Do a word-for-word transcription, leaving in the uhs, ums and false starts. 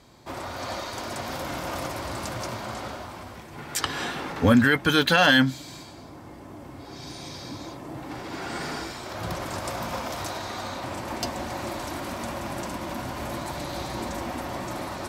One drip at a time.